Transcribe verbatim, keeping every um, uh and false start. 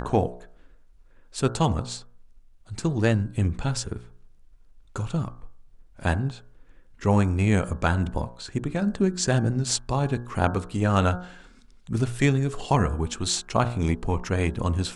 Cork. Sir Thomas, until then impassive, got up, and, drawing near a bandbox, he began to examine the spider crab of Guyana with a feeling of horror which was strikingly portrayed on his